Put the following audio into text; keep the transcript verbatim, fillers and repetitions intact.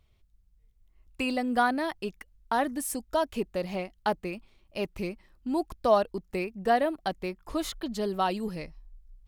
ਤੇਲੰਗਾਨਾ ਇੱਕ ਅਰਧ ਸੁੱਕਾ ਖੇਤਰ ਹੈ ਅਤੇ ਇੱਥੇ ਮੁੱਖ ਤੌਰ ਉੱਤੇ ਗਰਮ ਅਤੇ ਖੁਸ਼ਕ ਜਲਵਾਯੂ ਹੈ।